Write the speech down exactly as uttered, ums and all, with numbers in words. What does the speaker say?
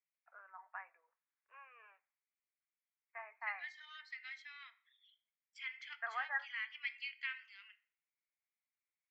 เออลองไปดูอืมใช่ใช่ฉันก็ชอบฉันก็ชอบฉันชอบชอบกีฬาที่มันยืดกล้ามเนื้อมัน